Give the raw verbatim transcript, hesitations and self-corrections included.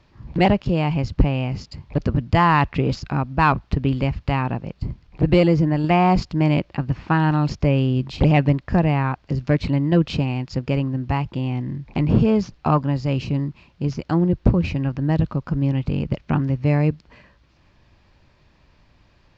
Medicare has passed, but the podiatrists are about to be left out of it. The bill is in the last minute of the final stage. They have been cut out. There's virtually no chance of getting them back in. And his organization is the only portion of the medical community that from the very